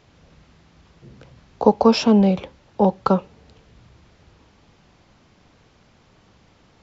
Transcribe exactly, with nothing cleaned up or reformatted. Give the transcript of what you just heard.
коко шанель окко